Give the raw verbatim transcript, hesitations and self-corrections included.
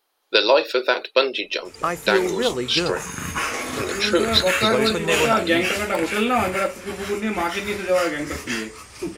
The life of that bungee jump dangles really straight. And the truth